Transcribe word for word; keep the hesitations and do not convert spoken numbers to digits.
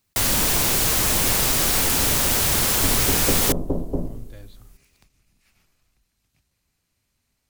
Montesa.